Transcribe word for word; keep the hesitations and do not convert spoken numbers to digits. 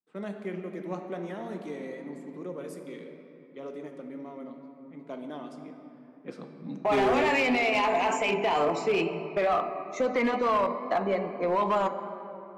El problema es que es lo que tú has planeado y que en un futuro parece que ya lo tienes también más o menos encaminado, así que eso. Por ahora viene aceitado, sí, pero yo te noto también que vos vas